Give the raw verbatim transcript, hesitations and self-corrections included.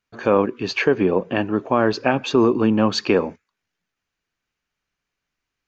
code is trivial and requires absolutely no skill.